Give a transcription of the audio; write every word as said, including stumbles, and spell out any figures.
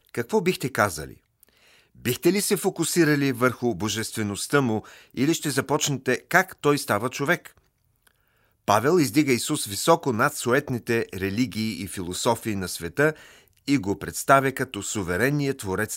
Какво бихте казали? Бихте ли се фокусирали върху божествеността му или ще започнете как той става човек? Павел издига Исус високо над суетните религии и философии на света и го представя като суверенния творец